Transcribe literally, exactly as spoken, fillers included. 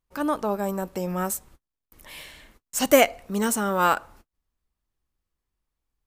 他の動画になっています。さて、皆さんは